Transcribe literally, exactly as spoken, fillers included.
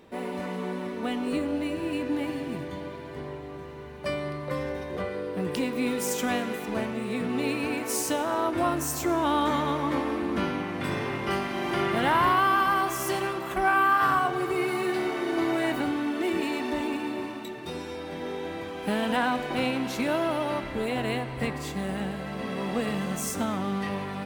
When you need me, and give you strength when you need someone strong. And I'll sit and cry with you if need be, and I'll paint your pretty picture with a song.